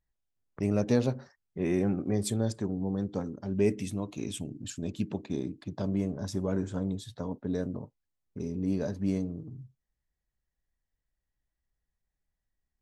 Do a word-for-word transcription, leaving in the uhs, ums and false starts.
de Inglaterra. Eh, mencionaste un momento al, al Betis, ¿no? Que es un, es un equipo que, que también hace varios años estaba peleando eh, ligas bien.